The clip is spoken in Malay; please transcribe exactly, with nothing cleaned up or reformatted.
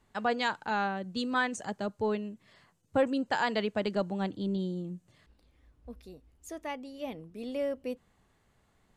banyak uh, demands ataupun permintaan daripada gabungan ini. Okey, so tadi kan bila P